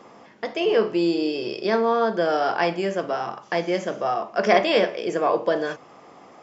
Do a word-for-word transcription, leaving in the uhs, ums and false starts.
I think it'll be ya lor the ideas about ideas about okay I think it it's about openness